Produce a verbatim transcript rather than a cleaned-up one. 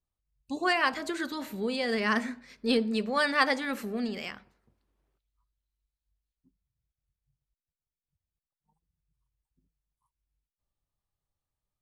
不会啊，他就是做服务业的呀。你你不问他，他就是服务你的呀。